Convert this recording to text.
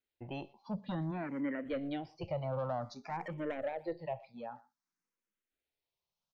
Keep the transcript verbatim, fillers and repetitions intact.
Fu pioniere nella diagnostica neurologica e nella radioterapia.